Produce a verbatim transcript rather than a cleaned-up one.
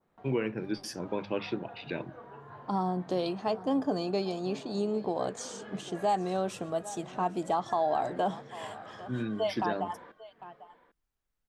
中国人可能就喜欢逛超市嘛，是这样的。嗯，对，还更可能一个原因是英国其实在没有什么其他比较好玩儿的，嗯，对大家是这样子。